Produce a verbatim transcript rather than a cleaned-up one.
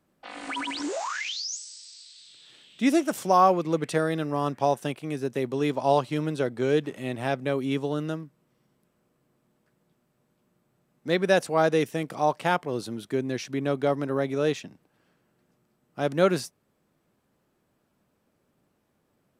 Do you think the flaw with libertarian and Ron Paul thinking is that they believe all humans are good and have no evil in them? Maybe that's why they think all capitalism is good and there should be no government or regulation. I have noticed